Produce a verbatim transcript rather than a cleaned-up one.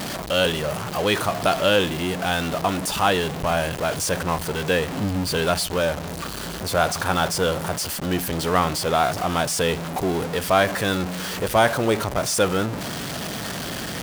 earlier. I wake up that early and I'm tired by like the second half of the day. Mm-hmm. So that's where that's where I had to kind of had to had to move things around. So that I might say, cool, if I can if I can wake up at seven,